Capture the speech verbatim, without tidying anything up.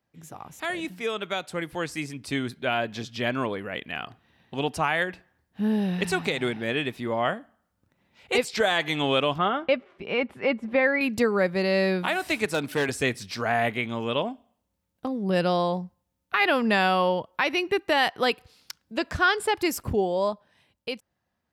exhausted. How are you feeling about twenty-four season two uh, just generally right now? A little tired? It's okay to admit it if you are. It's it, dragging a little, huh? It, it's it's very derivative. I don't think it's unfair to say it's dragging a little. A little. I don't know. I think that that, like, the concept is cool. It's